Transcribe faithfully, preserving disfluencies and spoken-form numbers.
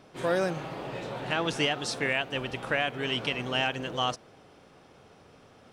Brilliant. How was the atmosphere out there with the crowd really getting loud in that last?